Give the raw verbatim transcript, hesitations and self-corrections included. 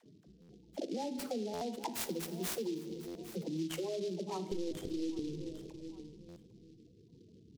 Like a large exodus of the city, with the majority of the population moving.